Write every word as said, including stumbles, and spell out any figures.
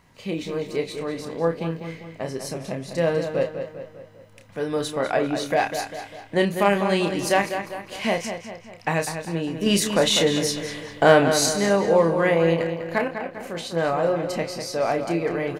Occasionally, if the X story isn't working, as it sometimes does, but for the most part, I use Fraps. And then finally, Zach Kett asked me these questions. Um, snow or rain? I kind of prefer snow. I live in Texas, so I do get rain